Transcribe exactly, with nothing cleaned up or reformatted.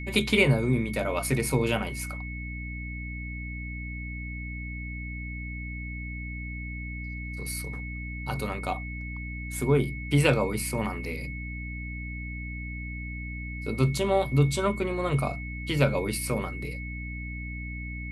だけ綺麗な海見たら忘れそうじゃないですか。そうそう。あとなんか、すごいピザが美味しそうなんで、そうどっちも、どっちの国もなんかピザが美味しそうなんで、